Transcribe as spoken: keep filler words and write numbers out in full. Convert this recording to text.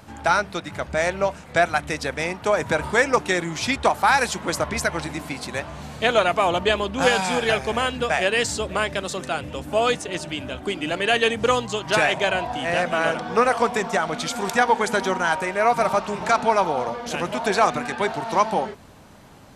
Tanto di cappello per l'atteggiamento e per quello che è riuscito a fare su questa pista così difficile. E allora Paolo, abbiamo due ah, azzurri al comando beh. e adesso mancano soltanto Foyt e Svindal, quindi la medaglia di bronzo già cioè, è garantita. Eh, ma allora. non accontentiamoci, sfruttiamo questa giornata. Innerhofer ha fatto un capolavoro, soprattutto Esau, perché poi purtroppo